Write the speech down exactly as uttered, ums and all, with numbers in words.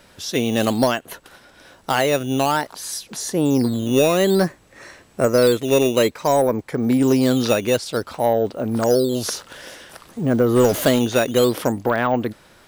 seen in a month. I have not seen one of those little, they call them chameleons, I guess they're called anoles. You know, those little things that go from brown to